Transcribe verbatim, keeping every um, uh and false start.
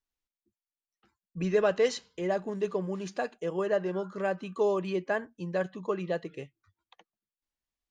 Bide batez, erakunde komunistak egoera demokratiko horietan indartuko lirateke.